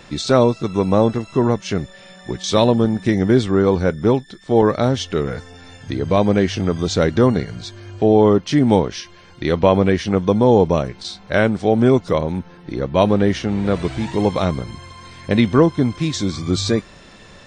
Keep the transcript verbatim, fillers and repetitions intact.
south of the Mount of Corruption, which Solomon king of Israel had built for Ashtoreth, the abomination of the Sidonians, for Chemosh, the abomination of the Moabites, and for Milcom, the abomination of the people of Ammon. And he broke in pieces the sacred